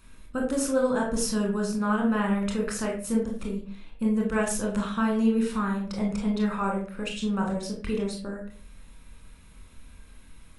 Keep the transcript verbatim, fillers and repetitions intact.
But this little episode was not a matter to excite sympathy in the breasts of the highly refined and tender-hearted Christian mothers of Petersburg.